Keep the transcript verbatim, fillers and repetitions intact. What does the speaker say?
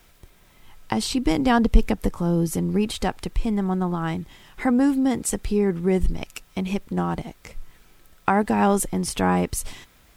As she bent down to pick up the clothes and reached up to pin them on the line, her movements appeared rhythmic and hypnotic. Argyles and stripes